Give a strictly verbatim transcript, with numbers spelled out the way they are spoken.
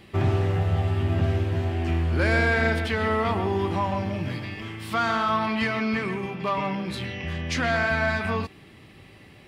Left your old home, found your new bones, traveled.